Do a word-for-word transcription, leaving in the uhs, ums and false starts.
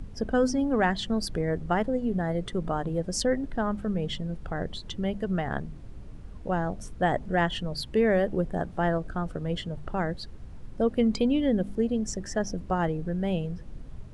Supposing a rational spirit vitally united to a body of a certain conformation of parts to make a man, whilst that rational spirit, with that vital conformation of parts, though continued in a fleeting successive body, remains,